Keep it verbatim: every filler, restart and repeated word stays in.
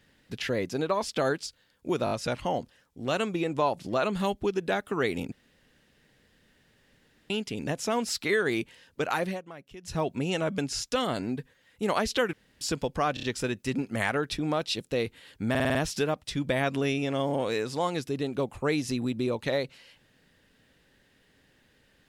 the trades. And it all starts with us at home. Let them be involved. Let them help with the decorating. Painting. That sounds scary, but I've had my kids help me, and I've been stunned. You know, I started simple projects that it didn't matter too much if they messed it up too badly. You know, as long as they didn't go crazy, we'd be okay.